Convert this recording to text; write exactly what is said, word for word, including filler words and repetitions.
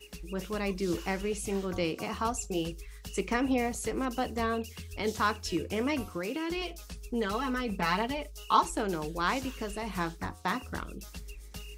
with what I do every single day. It helps me to come here, sit my butt down and talk to you. Am I great at it? No. Am I bad at it? Also no. Why? Because I have that background.